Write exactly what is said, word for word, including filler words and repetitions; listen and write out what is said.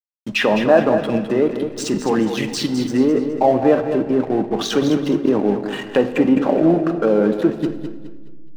Si tu en as dans ton deck, c'est pour les utiliser envers tes héros, pour soigner tes héros. Parce que les troupes, euh, sauf